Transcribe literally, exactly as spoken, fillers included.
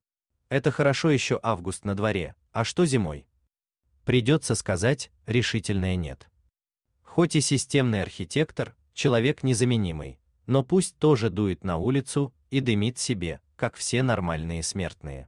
Это хорошо, еще август на дворе, а что зимой? Придется сказать решительное нет. Хоть и системный архитектор, человек незаменимый, но пусть тоже дует на улицу и дымит себе, как все нормальные смертные.